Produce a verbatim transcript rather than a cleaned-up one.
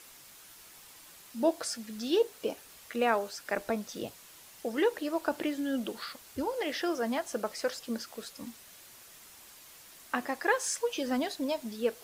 Бокс в Дьеппе, Кляус Карпантье, увлек его капризную душу, и он решил заняться боксерским искусством. А как раз случай занес меня в Дьепп.